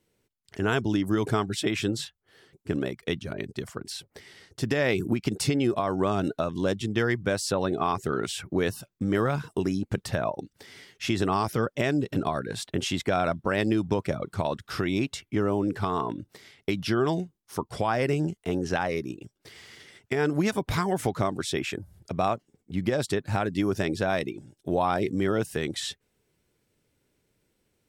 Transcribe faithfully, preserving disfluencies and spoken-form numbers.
And I believe real conversations can make a giant difference. Today, we continue our run of legendary best-selling authors with Meera Lee Patel. She's an author and an artist, and she's got a brand new book out called Create Your Own Calm, a journal for quieting anxiety. And we have a powerful conversation about, you guessed it, how to deal with anxiety, why Meera thinks